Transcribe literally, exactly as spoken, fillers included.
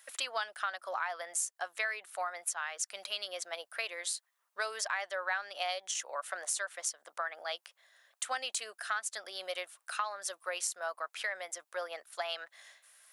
fifty-one conical islands of varied form and size containing as many craters rose either around the edge or from the surface of the burning lake. twenty-two constantly emitted columns of gray smoke or pyramids of brilliant flame.